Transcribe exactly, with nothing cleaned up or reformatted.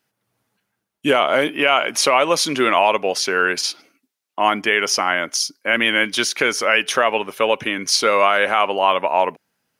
Yeah, I, yeah. So I listened to an Audible series on data science. I mean, and just because I travel to the Philippines, so I have a lot of Audible